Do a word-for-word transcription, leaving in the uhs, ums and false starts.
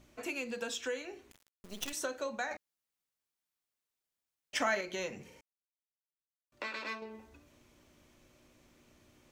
Biting into the string. Did you circle back? Try again.